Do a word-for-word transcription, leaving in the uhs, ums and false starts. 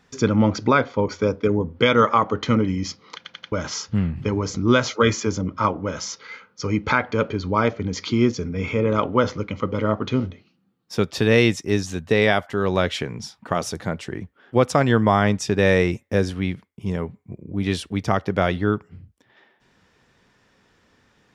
amongst black folks that there were better opportunities west. Hmm. There was less racism out west. So he packed up his wife and his kids and they headed out west looking for better opportunity. So today's is the day after elections across the country. What's on your mind today as we, you know, we just, we talked about your